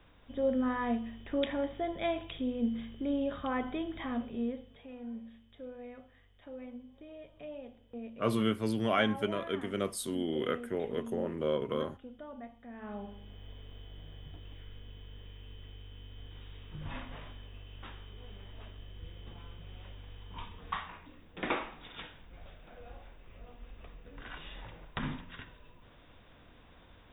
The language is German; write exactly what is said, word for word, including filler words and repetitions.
July two thousand eighteen Recording time is ten twenty-eight a m Also wir versuchen einen Gewinner, äh, Gewinner zu erkoren da, oder?